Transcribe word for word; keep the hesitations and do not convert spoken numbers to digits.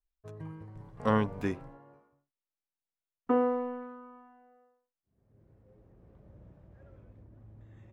Un dé.